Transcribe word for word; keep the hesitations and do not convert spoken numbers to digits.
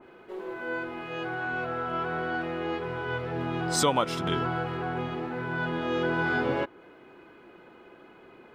So much to do.